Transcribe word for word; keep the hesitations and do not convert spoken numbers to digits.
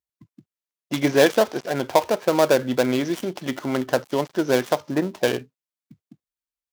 Die Gesellschaft ist eine Tochterfirma der libanesischen Telekommunikationsgesellschaft Lintel.